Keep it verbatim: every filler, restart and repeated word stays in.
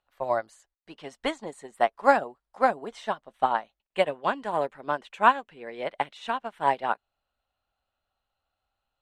platforms, because businesses that grow, grow with Shopify. Get a one dollar per month trial period at Shopify dot com.